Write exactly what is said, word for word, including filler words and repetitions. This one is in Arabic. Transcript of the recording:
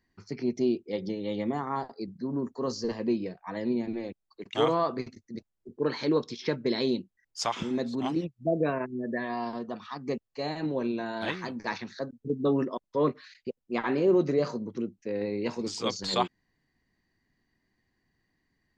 فكره ايه يا ج- يا جماعه، ادوا له الكره الذهبيه على يمين يامال. اه الكره بت... بت... الكره الحلوه بتتشاب العين. صح ما صح. تقوليش بقى ده ده محقق كام ولا ايوه حاج عشان خد بطولة دوري الابطال. يعني ايه رودري ياخد بطوله، ياخد الكره بالظبط الذهبيه؟ صح.